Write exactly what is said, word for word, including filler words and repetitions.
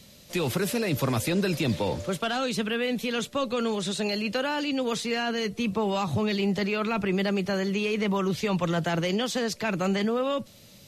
Te ofrece la información del tiempo. Pues para hoy se prevén cielos poco nubosos en el litoral y nubosidad de tipo bajo en el interior la primera mitad del día y de evolución por la tarde. No se descartan de nuevo